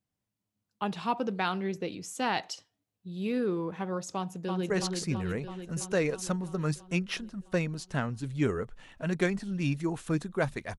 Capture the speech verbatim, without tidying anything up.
on top of the boundaries that you set, you have a responsibility. Fresque scenery and stay at some of the most ancient and famous towns of Europe, and are going to leave your photographic